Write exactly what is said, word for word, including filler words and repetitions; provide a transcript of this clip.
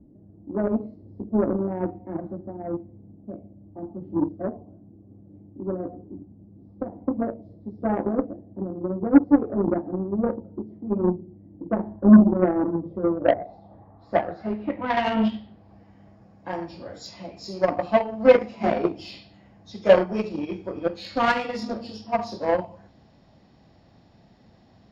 Waist, supporting leg as the thigh hip are pushing up. You're going to step the hips to start with, and then you're going to rotate under and look between the gap under your arm and through the wrist. So take it round and rotate. So you want the whole rib cage to go with you, but you're trying as much as possible